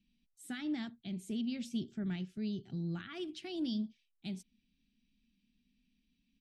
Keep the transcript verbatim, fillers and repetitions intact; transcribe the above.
Sign up and save your seat for my free live training and